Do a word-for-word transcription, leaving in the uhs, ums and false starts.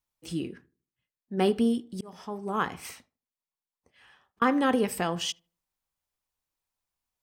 you, maybe your whole life. I'm Nadia Felsch.